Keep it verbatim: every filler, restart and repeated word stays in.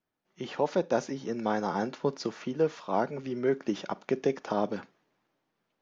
Ich hoffe, dass ich in meiner Antwort so viele Fragen wie möglich abgedeckt habe.